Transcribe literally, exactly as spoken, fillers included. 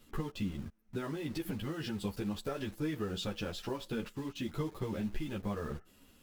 Protein. There are many different versions of the nostalgic flavor, such as frosted, fruity, cocoa and peanut butter.